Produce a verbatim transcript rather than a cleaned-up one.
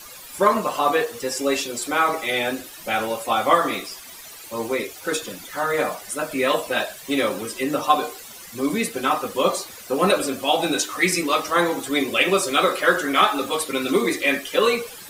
From The Hobbit, Desolation of Smaug, and Battle of Five Armies. Oh wait, Christian, Tauriel, is that the elf that, you know, was in the Hobbit movies but not the books? The one that was involved in this crazy love triangle between Legolas, another character not in the books but in the movies, and killing